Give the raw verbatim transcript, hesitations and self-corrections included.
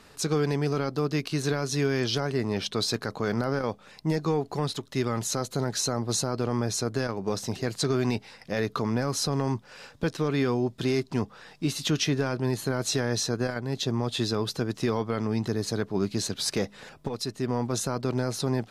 Hercegovine Milorad Dodik izrazio je žaljenje što se, kako je naveo, njegov konstruktivan sastanak s ambasadorom S A D-a u Bosni i Hercegovini Erikom Nelsonom pretvorio u prijetnju, ističući da administracija S A D-a neće moći zaustaviti obranu interesa Republike Srpske. Podsjetimo, ambasador Nelson je